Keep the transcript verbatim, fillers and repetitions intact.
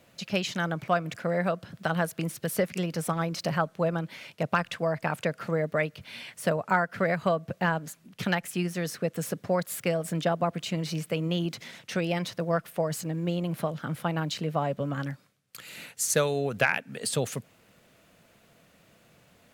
Education and Employment Career Hub that has been specifically designed to help women get back to work after a career break. So our Career Hub um, connects users with the support skills and job opportunities they need to re-enter the workforce in a meaningful and financially viable manner. So that, so for